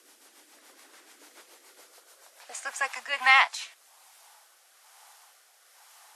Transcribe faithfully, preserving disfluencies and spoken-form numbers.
This looks like a good match.